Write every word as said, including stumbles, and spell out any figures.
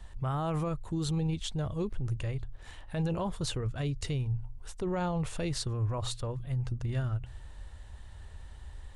Marva Kuzminichna opened the gate, and an officer of eighteen, with the round face of a Rostov, entered the yard.